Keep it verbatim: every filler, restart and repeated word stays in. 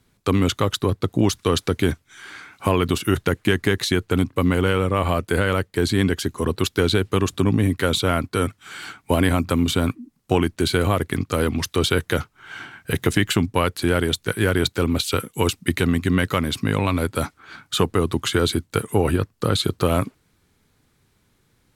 mutta myös kaksituhattakuusitoistakin hallitus yhtäkkiä keksi, että nytpä meillä ei ole rahaa tehdä eläkkeisiin indeksikorotusta ja se ei perustunut mihinkään sääntöön, vaan ihan tämmöiseen poliittiseen harkintaan ja musta olisi ehkä, ehkä fiksumpaa, että se järjestelmässä olisi pikemminkin mekanismi, jolla näitä sopeutuksia sitten ohjattaisiin. Ja tämä